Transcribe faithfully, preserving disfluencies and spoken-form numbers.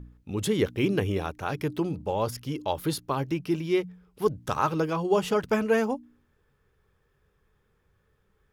مجھے یقین نہیں آتا کہ تم باس کی آفس پارٹی کے لیے وہ داغ لگا ہوا شرٹ پہن رہے ہو۔